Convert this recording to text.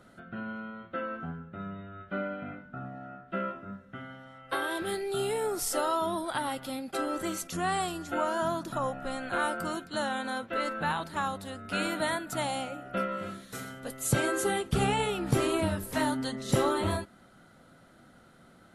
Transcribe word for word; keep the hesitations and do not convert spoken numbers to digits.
I'm a new soul, I came to this strange world hoping I could learn a bit about how to give and take. But since I came here, felt the joy and